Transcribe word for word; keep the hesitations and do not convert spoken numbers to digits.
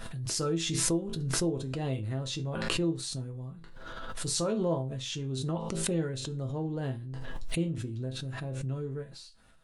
and so she thought and thought again how she might kill Snow White. For so long as she was not the fairest in the whole land, envy let her have no rest.